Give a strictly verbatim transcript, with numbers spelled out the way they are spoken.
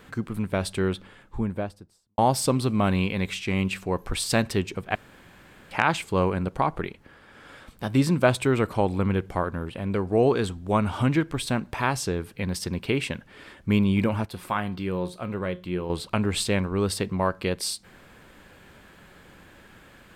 a group of investors who invested small sums of money in exchange for a percentage of cash flow in the property. Now, these investors are called limited partners, and their role is one hundred percent passive in a syndication, meaning you don't have to find deals, underwrite deals, understand real estate markets.